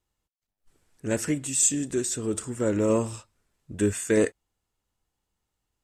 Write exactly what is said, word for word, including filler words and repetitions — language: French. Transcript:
L'Afrique du Sud se retrouve alors, de fait,